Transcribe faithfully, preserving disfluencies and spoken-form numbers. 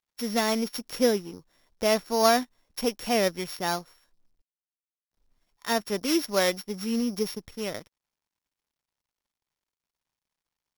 design is to kill you. Therefore, take care of yourself." After these words, the genie disappeared.